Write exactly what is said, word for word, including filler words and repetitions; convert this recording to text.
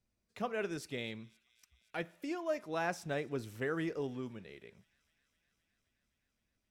coming out of this game, I feel like last night was very illuminating.